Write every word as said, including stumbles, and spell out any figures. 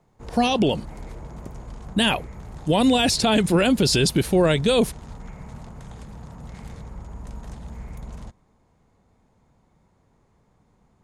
problem. Now, one last time for emphasis before I go.